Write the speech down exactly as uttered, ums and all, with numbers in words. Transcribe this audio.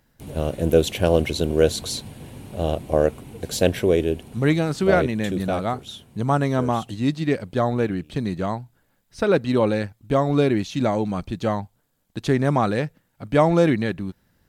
Uh, and those challenges and risks uh, are accentuated. အမေရိကန်အစိုးရအနေနဲ့မြင်တာကမြန်မာနိုင်ငံမှာအရေးကြီးတဲ့အပြောင်းအလဲတွေဖြစ်နေကြောင်းဆက်လက်ပြီးတော့လည်းအပြောင်းအလဲတွေရှိလာအောင်မှာဖြစ်ကြောင်းတစ်ချိန်တည်းမှာလည်းအပြောင်းအလဲတွေနဲ့အတူ